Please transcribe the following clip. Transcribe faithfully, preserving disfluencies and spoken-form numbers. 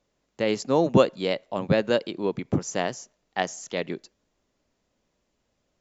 There is no word yet on whether it will be processed as scheduled